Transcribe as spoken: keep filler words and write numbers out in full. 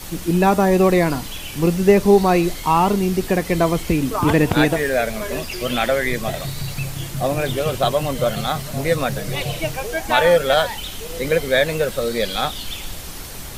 ഇല്ലാതായതോടെയാണ് മൃതദേഹവുമായി ആറ് നീന്തിക്കിടക്കേണ്ട അവസ്ഥയിൽ ഇവരെത്തിയത്. ഒരു നടപടി മാത്രം அவங்களுக்கு ஒரு சபை கொண்டு வரணும்னா முடிய மாட்டேங்குது. மறையூரில் எங்களுக்கு வேணுங்கிற சௌகரியம்னா